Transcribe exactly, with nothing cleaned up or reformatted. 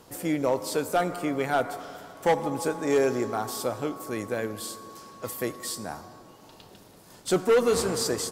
A few nods, so thank you. We had problems at the earlier Mass, so hopefully those are fixed now. So brothers and sisters,